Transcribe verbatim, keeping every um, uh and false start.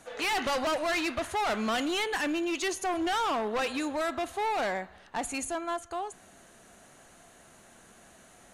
Yeah, but what were you before? Munyon? I mean, you just don't know what you were before. Así son las cosas.